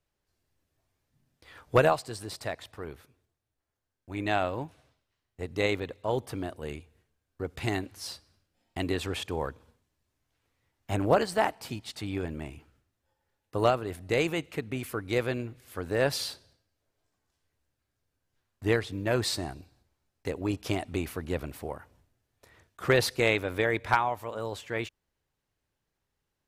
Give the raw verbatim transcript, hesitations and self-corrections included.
What else does this text prove? We know that David ultimately repents and is restored. And what does that teach to you and me? Beloved, if David could be forgiven for this, there's no sin that we can't be forgiven for. Chris gave a very powerful illustration